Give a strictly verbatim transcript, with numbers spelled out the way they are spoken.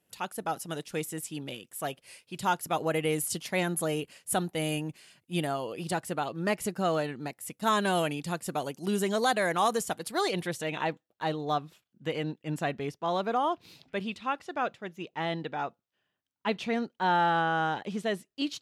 talks about some of the choices he makes. Like he talks about what it is to translate something, you know, he talks about Mexico and Mexicano, and he talks about like losing a letter and all this stuff. It's really interesting. I I love the in, inside baseball of it all. But he talks about towards the end about I've trans. Uh, he says each